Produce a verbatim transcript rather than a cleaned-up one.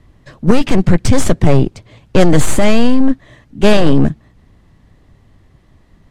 we can participate in the same game